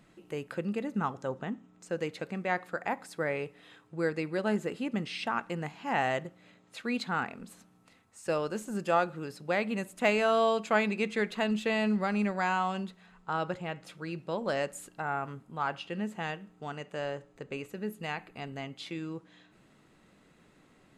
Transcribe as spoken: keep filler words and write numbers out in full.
They couldn't get his mouth open, so they took him back for x-ray, where they realized that he had been shot in the head three times. So this is a dog who's wagging its tail, trying to get your attention, running around, uh, but had three bullets um, lodged in his head, one at the, the base of his neck, and then two